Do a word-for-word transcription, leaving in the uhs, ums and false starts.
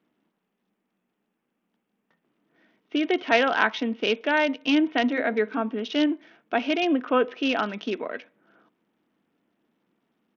See the Title Action Safe Guide and center of your composition by hitting the quotes key on the keyboard.